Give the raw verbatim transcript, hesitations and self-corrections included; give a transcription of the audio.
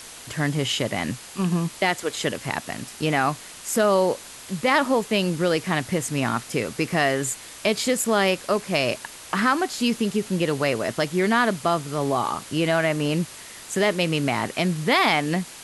turned his shit in. Mm-hmm. That's what should have happened, you know? So that whole thing really kind of pissed me off too, because it's just like, okay, how much do you think you can get away with? Like, you're not above the law, you know what I mean? So that made me mad. And then